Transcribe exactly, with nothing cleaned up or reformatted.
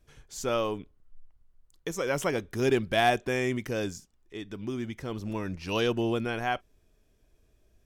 So it's like that's like a good and bad thing because it, the movie becomes more enjoyable when that happens.